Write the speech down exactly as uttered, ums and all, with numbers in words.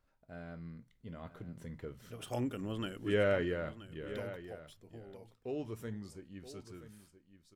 Um, you know, I couldn't think of. It was honking, wasn't it? it was yeah, honking, yeah, wasn't it? yeah, dog yeah, pops, yeah, the whole yeah. dog. All the things that you've All sort of